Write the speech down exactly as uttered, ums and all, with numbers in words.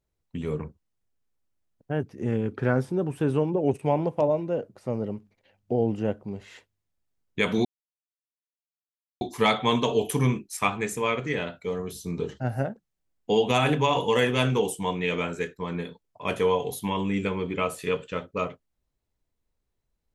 biliyorum. Evet, e, Prens'in de bu sezonda Osmanlı falan da sanırım olacakmış. Ya bu, bu fragmanda oturun sahnesi vardı ya, görmüşsündür. Aha. O galiba, orayı ben de Osmanlı'ya benzettim. Hani acaba Osmanlı'yla mı biraz şey yapacaklar?